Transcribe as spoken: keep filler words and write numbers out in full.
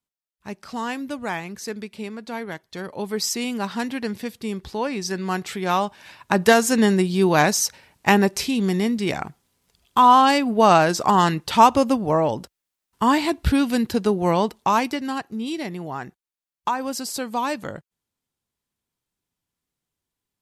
I climbed the ranks and became a director, overseeing one hundred fifty employees in Montreal, a dozen in the U S, and a team in India. I was on top of the world. I had proven to the world I did not need anyone. I was a survivor.